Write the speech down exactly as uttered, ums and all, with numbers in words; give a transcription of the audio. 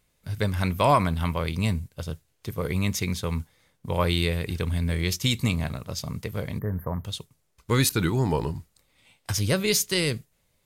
vem han var, men han var ingen, alltså det var ju ingenting som var i, i de här nöjestidningarna eller sånt. Det var ju inte en sån person. Vad visste du om honom? Alltså jag visste